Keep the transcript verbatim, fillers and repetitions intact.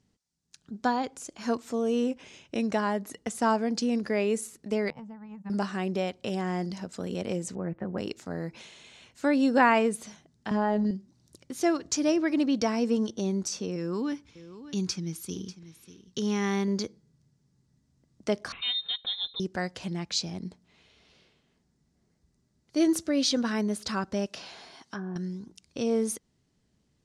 But hopefully in God's sovereignty and grace, there is a reason behind it, and hopefully it is worth the wait for, for you guys. Um, so today we're going to be diving into intimacy, intimacy. and the deeper connection. The inspiration behind this topic um, is